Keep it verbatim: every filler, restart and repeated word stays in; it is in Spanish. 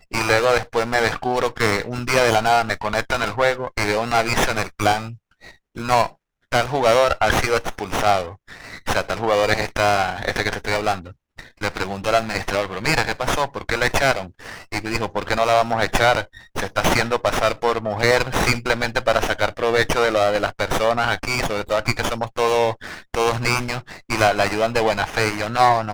y luego después me descubro que un día de la nada me conecto en el juego y veo un aviso en el clan, no, tal jugador ha sido expulsado. O sea, tal jugador es esta, este que te estoy hablando. Le pregunto al administrador, pero mira, ¿qué pasó? ¿Por qué la echaron? Y me dijo, ¿por qué no la vamos a echar? Se está haciendo pasar por mujer simplemente para sacar provecho de, lo, de las personas aquí, sobre todo aquí que somos todos todos niños, y la, la ayudan de buena fe. Y yo, no, no